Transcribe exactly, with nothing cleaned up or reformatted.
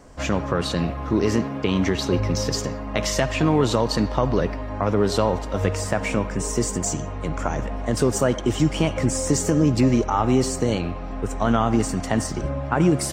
exceptional person who isn't dangerously consistent. Exceptional results in public are the result of exceptional consistency in private. And so it's like, if you can't consistently do the obvious thing with unobvious intensity, how do you expect